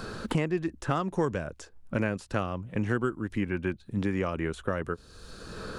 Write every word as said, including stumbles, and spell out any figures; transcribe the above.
Candidate Tom Corbett, announced Tom, and Herbert repeated it into the audio scriber.